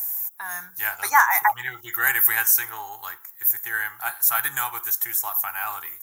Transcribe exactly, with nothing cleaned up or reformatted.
Um, yeah, but yeah, I, I mean, it would be great if we had single, like, if Ethereum, I, so I didn't know about this two slot finality.